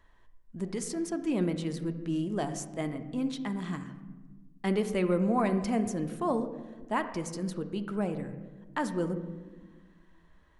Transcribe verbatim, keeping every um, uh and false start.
The distance of the images would be less than an inch and a half. And if they were more intense and full, that distance would be greater, as will